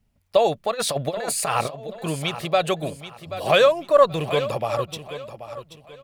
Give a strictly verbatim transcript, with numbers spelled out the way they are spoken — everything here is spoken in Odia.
ତୋ ଉପରେ ସବୁଆଡ଼େ ସାର ଓ କୃମି ଥିବା ଯୋଗୁଁ ଭୟଙ୍କର ଦୁର୍ଗନ୍ଧ ବାହାରୁଛି।